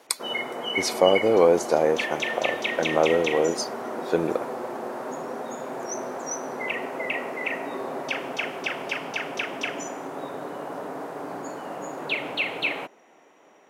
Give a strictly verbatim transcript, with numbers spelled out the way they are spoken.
His father was Dayashankar and mother was Vimla.